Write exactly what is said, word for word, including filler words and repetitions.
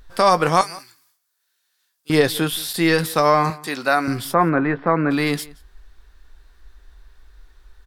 til Abraham. Jesus sa til dem, sannelig, sannelig,